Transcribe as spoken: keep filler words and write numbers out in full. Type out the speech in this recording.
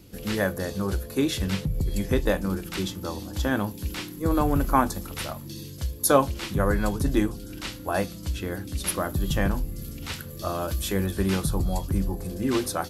you have that notification. If you hit that notification bell on my channel, you'll know when the content comes out. So you already know what to do. Like, share, subscribe to the channel, uh, share this video so more people can view it, so I